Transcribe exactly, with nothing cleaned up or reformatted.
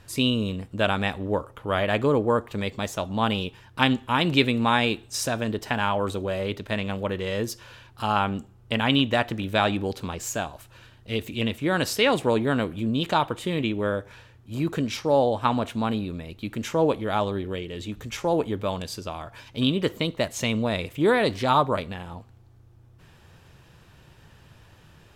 seeing that I'm at work, right? I go to work to make myself money. I'm I'm giving my seven to ten hours away, depending on what it is, um, and I need that to be valuable to myself. If and if you're in a sales role, you're in a unique opportunity where you control how much money you make. You control what your hourly rate is. You control what your bonuses are, and you need to think that same way. If you're at a job right now